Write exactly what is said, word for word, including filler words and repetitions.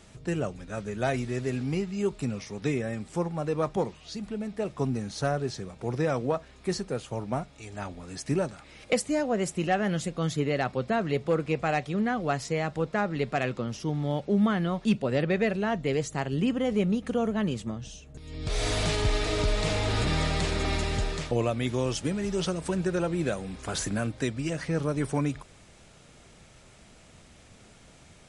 la humedad del aire del medio que nos rodea en forma de vapor, simplemente al condensar ese vapor de agua que se transforma en agua destilada. Este agua destilada no se considera potable porque para que un agua sea potable para el consumo humano y poder beberla debe estar libre de microorganismos. Hola amigos, bienvenidos a La Fuente de la Vida, un fascinante viaje radiofónico